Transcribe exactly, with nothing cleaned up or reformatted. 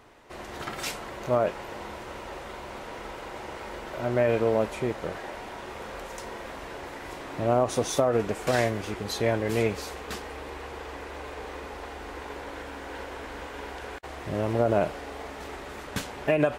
but I made it a lot cheaper. And I also started the frame, as you can see underneath. And I'm gonna end up